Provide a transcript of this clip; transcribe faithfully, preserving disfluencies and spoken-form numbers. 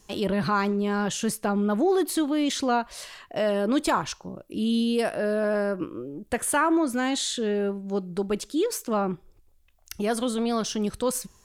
і ригання, щось там на вулицю вийшла, е, ну тяжко. І е, так само, знаєш, от до батьківства я зрозуміла, що ніхто